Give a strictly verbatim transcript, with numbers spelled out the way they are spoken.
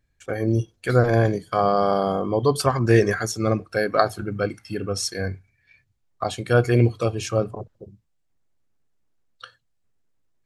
فاهمني كده يعني. فالموضوع بصراحة مضايقني، حاسس إن أنا مكتئب قاعد في البيت بقالي كتير، بس يعني عشان كده تلاقيني مختفي شوية الفترة دي.